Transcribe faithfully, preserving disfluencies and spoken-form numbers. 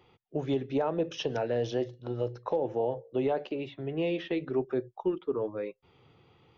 Uwielbiamy przynależeć dodatkowo do jakiejś mniejszej grupy kulturowej